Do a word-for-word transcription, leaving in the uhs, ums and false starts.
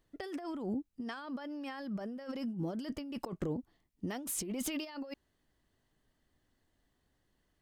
ಹೋಟೆಲ್ದವ್ರು ನಾ ಬಂದ್ ಮ್ಯಾಲ್ ಬಂದವ್ರಿಗ್ ಮೊದ್ಲು ತಿಂಡಿ ಕೊಟ್ರು ನಂಗ್ ಸಿಡಿ ಸಿಡಿ ಆಗೋಯ್ತು.